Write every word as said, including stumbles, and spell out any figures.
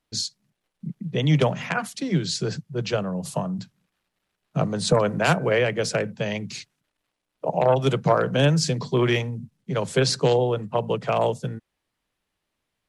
then you don't have to use the, the general fund. Um, and so in that way, I guess I'd thank all the departments, including, you know, fiscal and public health and